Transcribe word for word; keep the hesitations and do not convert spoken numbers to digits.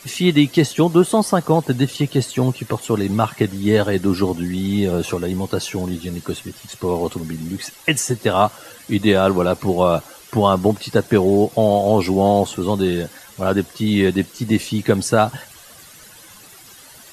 Défi des questions, deux cent cinquante défis et questions qui portent sur les marques d'hier et d'aujourd'hui, euh, sur l'alimentation, l'hygiène, les cosmétiques, sport, automobile, luxe, et cetera. Idéal, voilà, pour euh, pour un bon petit apéro en, en jouant, en se faisant des voilà des petits des petits défis comme ça.